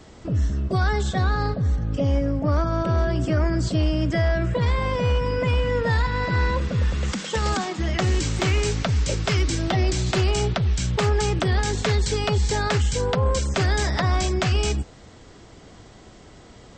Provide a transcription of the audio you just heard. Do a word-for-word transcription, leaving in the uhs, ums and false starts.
我说给我勇气的 Rain me love， 说爱的语气，一滴的力气，无力的事情想出。